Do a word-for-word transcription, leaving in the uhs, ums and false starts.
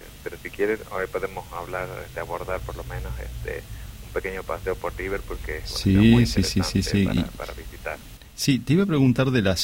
pero si quieren hoy podemos hablar, de abordar por lo menos este un pequeño paseo por River, porque es sí, sí, sí, sí, sí. Para, para visitar. Sí, te iba a preguntar de las